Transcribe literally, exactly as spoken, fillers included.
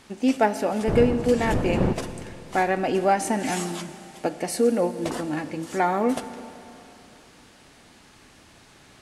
Hindi pa. So, ang gagawin po natin para maiwasan ang pagkasunog nitong ating flour,